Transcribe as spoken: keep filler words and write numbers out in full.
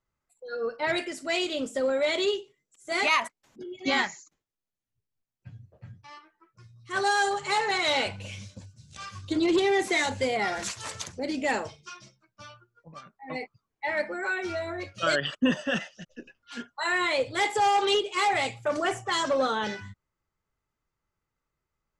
So Eric is waiting. So we're ready? Set? Yes. Yes. Hello, Eric. Can you hear us out there? Where'd he go? Eric, Eric, where are you, Eric? Sorry. All right, let's all meet Eric from West Babylon.